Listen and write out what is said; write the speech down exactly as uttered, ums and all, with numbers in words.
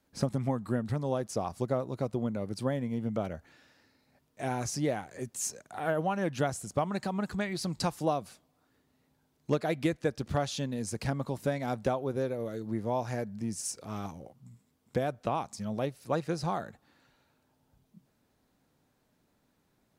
Something more grim. Turn the lights off. Look out, look out the window. If it's raining, even better. Uh, so yeah, it's, I want to address this, but I'm going to, I'm going to come at you with some tough love. Look, I get that depression is a chemical thing. I've dealt with it. We've all had these uh, bad thoughts. You know, life, life is hard.